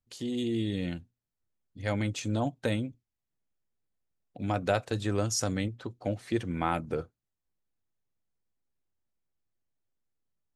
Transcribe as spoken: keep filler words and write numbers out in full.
que realmente não tem uma data de lançamento confirmada.